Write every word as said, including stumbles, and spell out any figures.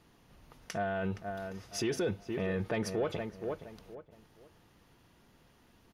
And, and see you soon. See you and soon. Thanks for watching. Thanks for watching.